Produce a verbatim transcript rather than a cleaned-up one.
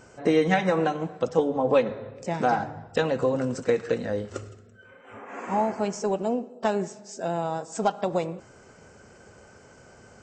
tiền hay nhom nâng bật thu màu vinh và chắc này cô nâng skate khởi ấy ô khởi sụt nâng từ sụt tàu vinh